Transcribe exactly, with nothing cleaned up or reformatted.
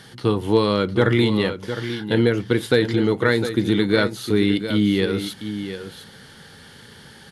в Берлине между представителями украинской делегации и